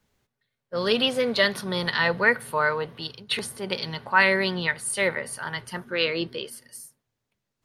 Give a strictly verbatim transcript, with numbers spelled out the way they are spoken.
The ladies and gentlemen I work for would be interested in acquiring your service on a temporary basis.